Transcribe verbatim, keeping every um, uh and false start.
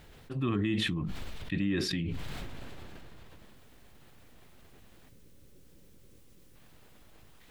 Do ritmo, diria assim.